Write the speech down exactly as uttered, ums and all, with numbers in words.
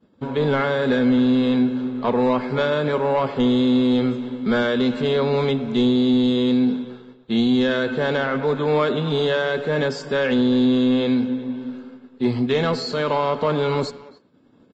رب العالمين الرحمن الرحيم مالك يوم الدين إياك نعبد وإياك نستعين اهدنا الصراط المستقيم